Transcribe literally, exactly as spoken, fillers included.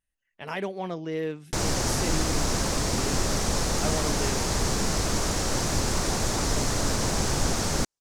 And I don't want to live in a city. I want to live